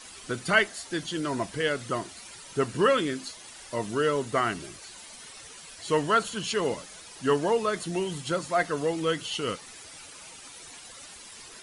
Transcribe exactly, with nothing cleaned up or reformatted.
the tight stitching on a pair of dunks, the brilliance of real diamonds. So rest assured, your Rolex moves just like a Rolex should.